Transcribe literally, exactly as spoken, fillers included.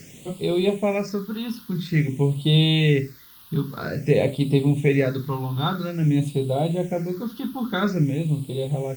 Eu ia falar sobre isso contigo, porque eu, até aqui teve um feriado prolongado, né, na minha cidade, e acabou que eu fiquei por casa mesmo, eu queria relaxar.